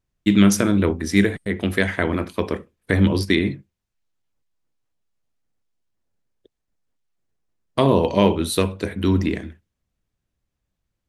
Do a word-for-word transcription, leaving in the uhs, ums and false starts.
أكيد مثلا لو جزيرة هيكون فيها حيوانات خطر، فاهم قصدي إيه؟ آه آه بالظبط، حدود يعني.